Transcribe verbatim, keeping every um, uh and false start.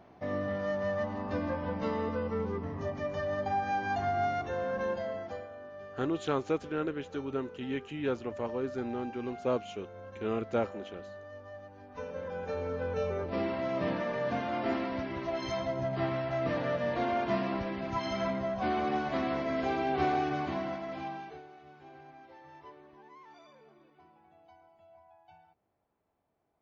هنوز چند سطری ننوشته بودم که یکی از رفقای زندان جلوم سبز شد، کنار تخت نشست.